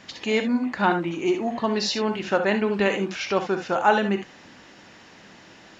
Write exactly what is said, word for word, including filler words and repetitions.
geben, kann die E U-Kommission die Verwendung der Impfstoffe für alle mit